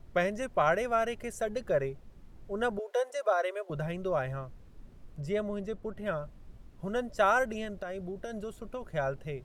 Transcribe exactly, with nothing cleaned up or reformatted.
पंहिंजे पाड़े वारे खे सॾु करे उन ॿूटनि जे बारे में ॿुधाईंदो आहियां जीअं मुंहिंजे पुठियां हुननि चार ॾींहनि ताईं ॿूटनि जो सुठो ख़्यालु थिए।